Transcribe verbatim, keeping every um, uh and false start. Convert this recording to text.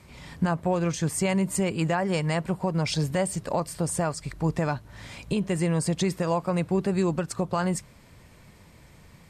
Na području Sjenice i dalje je neprohodno šezdeset posto seoskih puteva. Intenzivno se čiste lokalni putevi u brdsko-planinskim